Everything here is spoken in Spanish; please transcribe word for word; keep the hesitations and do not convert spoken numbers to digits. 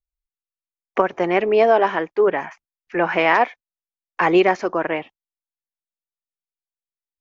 por tener miedo a las alturas, flojear al ir a socorrer.